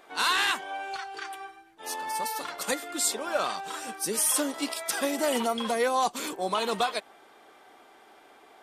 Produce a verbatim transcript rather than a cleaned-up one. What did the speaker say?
ああつかさっさと回復しろよ。絶賛息絶え絶えなんだよお前のバカ。